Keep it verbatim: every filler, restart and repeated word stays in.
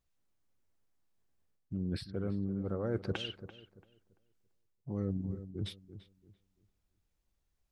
بنستلم رواتر و